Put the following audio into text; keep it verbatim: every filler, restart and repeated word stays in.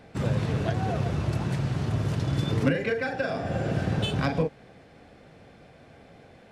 Mereka kata apa